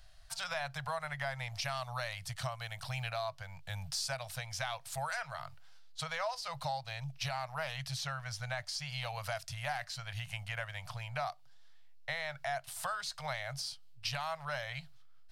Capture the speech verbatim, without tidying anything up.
After that, they brought in a guy named John Ray to come in and clean it up and, and settle things out for Enron. So they also called in John Ray to serve as the next C E O of F T X so that he can get everything cleaned up. And at first glance, John Ray